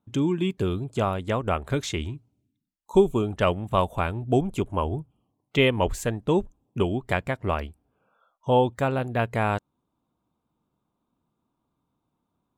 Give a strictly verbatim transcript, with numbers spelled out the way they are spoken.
trú lý tưởng cho giáo đoàn khất sĩ. Khu vườn rộng vào khoảng bốn chục mẫu, tre mọc xanh tốt, đủ cả các loại. Hồ Kalandaka